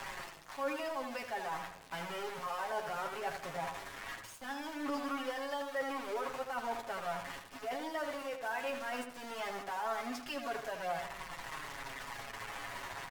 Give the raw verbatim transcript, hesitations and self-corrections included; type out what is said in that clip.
ಹೊಳ್ಳಿ ಹೋಗ್ಬೇಕಲ್ಲ, ಅಲ್ಲಿ ಬಹಳ ಗಾಬರಿ ಆಗ್ತದ. ಸಣ್ಣ ಹುಡುಗರು ಎಲ್ಲಂದಲ್ಲಿ ಓಡ್ಕೊತಾ ಹೋಗ್ತಾವ. ಎಲ್ಲವರಿಗೆ ಗಾಡಿ ಹಾಯಿಸ್ತೀನಿ ಅಂತ ಅಂಜಿಕೆ ಬರ್ತದ.